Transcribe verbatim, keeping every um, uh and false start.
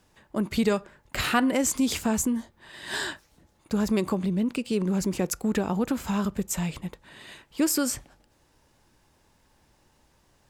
Und Peter kann es nicht fassen. Du hast mir ein Kompliment gegeben, du hast mich als guter Autofahrer bezeichnet. Justus,